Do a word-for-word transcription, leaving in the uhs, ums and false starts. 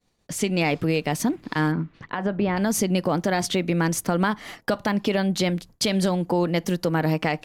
Sydney आइपुगेका छन्। आज बिहान सिडनीको अन्तर्राष्ट्रिय विमानस्थलमा कप्तान किरण जेम चेम्जोङको नेतृत्वमा रहेका